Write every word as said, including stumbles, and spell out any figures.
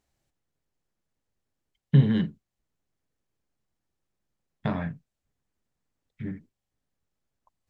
うんうん。はい。うん